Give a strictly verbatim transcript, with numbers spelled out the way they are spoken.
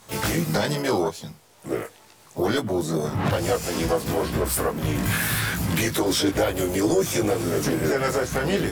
Таня Милохин. Оля Бузова. Понятно, невозможно в сравнении. Битлз и Таню Милохина. Нельзя назвать фамилию?